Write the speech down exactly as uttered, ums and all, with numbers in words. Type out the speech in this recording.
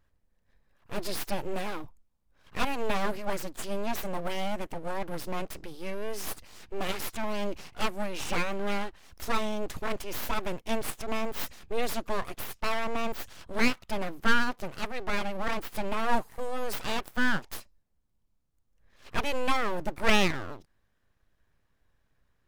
I just didn't know. I didn't know he was a genius in the way that the word was meant to be used, mastering every genre, playing twenty-seven instruments, musical experiments, locked in a vault, and everybody wants to know who's at fault. I didn't know the ground.